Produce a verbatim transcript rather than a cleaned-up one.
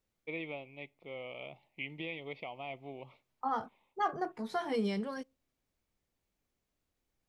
格里本那个云边有个小卖部。啊，那那不算很严重的。